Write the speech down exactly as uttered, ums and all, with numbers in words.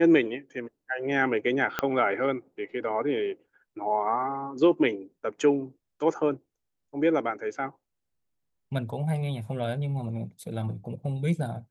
Nhân mình ấy, thì mình hay nghe mấy cái nhạc không lời hơn, vì khi đó thì nó giúp mình tập trung tốt hơn. Không biết là bạn thấy sao? Mình cũng hay nghe nhạc không lời lắm, nhưng mà mình thực sự là mình cũng không biết là